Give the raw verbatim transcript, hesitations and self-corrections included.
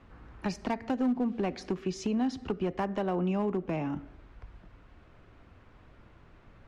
Es tracta d'un complex d'oficines propietat de la Unió Europea.